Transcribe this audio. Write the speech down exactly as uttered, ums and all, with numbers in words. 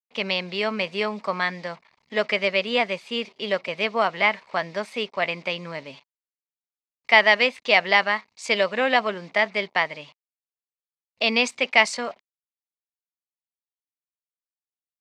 que me envió me dio un comando, lo que debería decir y lo que debo hablar. Juan doce y cuarenta y nueve. Cada vez que hablaba, se logró la voluntad del Padre. En este caso,